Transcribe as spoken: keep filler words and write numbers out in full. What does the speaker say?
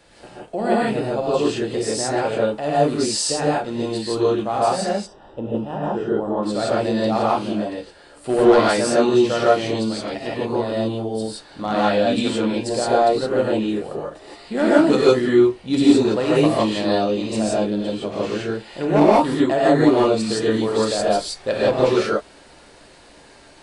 Or I can have a publisher take a snapshot of every step in the exploded process and then capture it for me so I can then document it for my assembly instructions, my technical manuals, my uh, user maintenance guides, whatever I need it for. Here I'm going to go through using the play functionality inside of Magento Publisher and walk through every one of these thirty-four steps that the publisher